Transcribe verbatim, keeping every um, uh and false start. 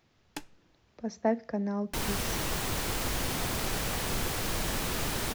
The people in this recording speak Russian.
поставь канал кис